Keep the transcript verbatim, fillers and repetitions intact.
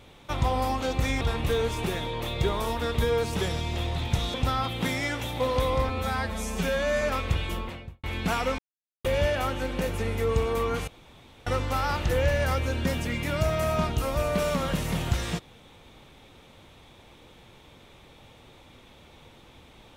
All of them understand, don't understand. My fear for like sand out of my hands and into yours, out of my hands and into yours.